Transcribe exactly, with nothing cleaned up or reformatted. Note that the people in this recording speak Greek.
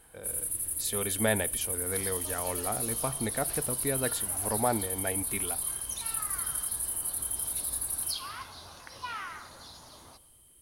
ε, σε ορισμένα επεισόδια, δεν λέω για όλα, αλλά υπάρχουν κάποια τα οποία εντάξει βρωμάνε ναιντίλα.